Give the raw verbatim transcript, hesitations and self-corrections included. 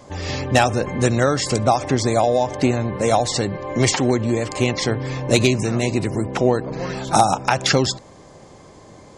Now, the, the nurse, the doctors, they all walked in. They all said, Mister Wood, you have cancer. They gave the negative report. Uh, I chose